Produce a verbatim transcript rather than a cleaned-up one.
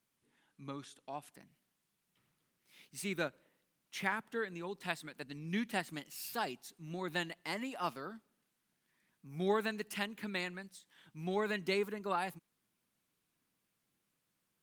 most often. You see, the chapter in the Old Testament that the New Testament cites more than any other, more than the Ten Commandments, more than David and Goliath,